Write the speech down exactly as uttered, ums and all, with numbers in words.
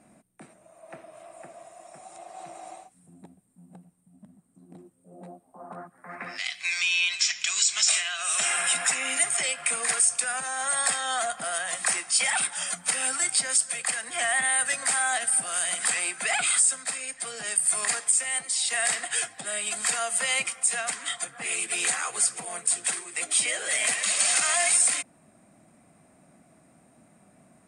Just begun having my fun, baby. Some people live for attention, playing the victim, but baby, I was born to do the killing. I see